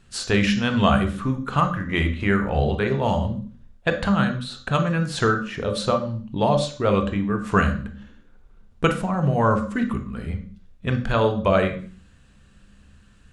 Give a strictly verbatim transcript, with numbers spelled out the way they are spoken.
station in life who congregate here all day long, at times coming in search of some lost relative or friend, but far more frequently impelled by